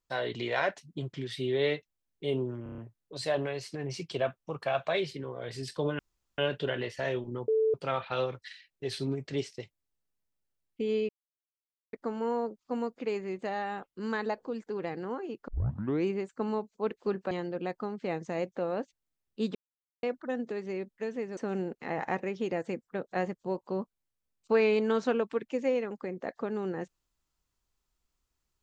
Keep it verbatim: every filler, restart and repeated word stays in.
habilidad, inclusive en, o sea, no es, no es ni siquiera por cada país, sino a veces como la naturaleza de uno trabajador. Eso es muy triste. Sí, cómo, cómo crece esa mala cultura, ¿no? Y como lo dices, como por culpa, dañando la confianza de todos. Y yo de pronto ese proceso son a, a regir hace, pro- hace poco fue no solo porque se dieron cuenta con unas